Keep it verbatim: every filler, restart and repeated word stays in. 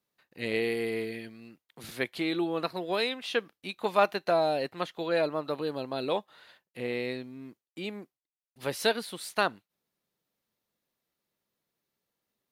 וכאילו אנחנו רואים שהיא קובעת את, ה, את מה שקורה, על מה מדברים, על מה לא. אם וסרס הוא סתם.